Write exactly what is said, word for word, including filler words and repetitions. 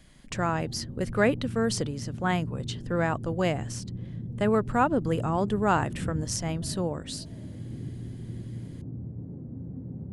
Tribes with great diversities of language throughout the West. They were probably all derived from the same source.